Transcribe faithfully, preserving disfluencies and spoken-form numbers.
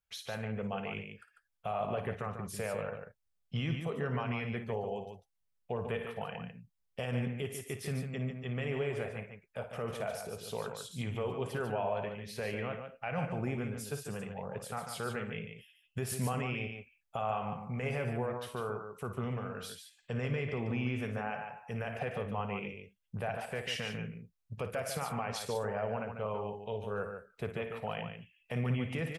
spending the money uh, like a drunken sailor. You put your money into gold or Bitcoin. And it's it's in, in, in many ways, I think, a protest of sorts. You vote with your wallet and you say, you know what, I don't believe in the system anymore. It's not serving me. This money um, may have worked for, for boomers, and they may believe in that, in that type of money, that fiction, but that's not my story. I want to go over to Bitcoin. And when you give